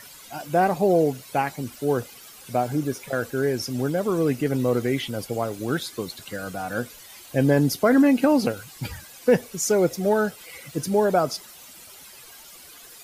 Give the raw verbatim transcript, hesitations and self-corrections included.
uh, that whole back and forth about who this character is, and we're never really given motivation as to why we're supposed to care about her. And then Spider-Man kills her. So it's more, it's more about